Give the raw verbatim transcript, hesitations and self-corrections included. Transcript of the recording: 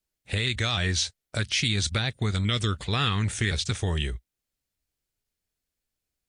Hey guys, Achi is back with another clown fiesta for you.